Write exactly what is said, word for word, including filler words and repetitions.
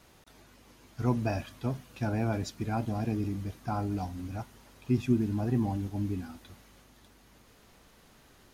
Roberto, che aveva respirato aria di libertà a Londra, rifiuta il matrimonio combinato.